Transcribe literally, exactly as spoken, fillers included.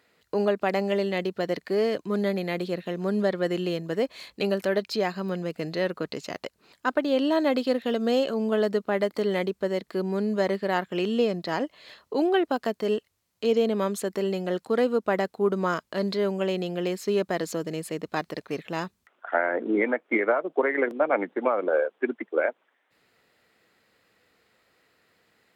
உங்கள் படங்களில் நடிப்பதற்கு முன்னணி நடிகர்கள் முன் வருவதில்லை என்பது நீங்கள் தொடர்ச்சியாக முன்வைக்கின்ற ஒரு குற்றச்சாட்டு. அப்படி எல்லா நடிகர்களுமே உங்களது படத்தில் நடிப்பதற்கு முன் வருகிறார்கள் இல்லை என்றால் உங்கள் பக்கத்தில் ஏதேனும் அம்சத்தில் நீங்கள் குறைவுபடக்கூடுமா என்று உங்களை நீங்களே சுய பரிசோதனை செய்து பார்த்திருக்கிறீர்களா? எனக்கு ஏதாவது குறைகள் இருந்தால் நான் நிச்சயமா அதுல திருத்திக்குவேன்.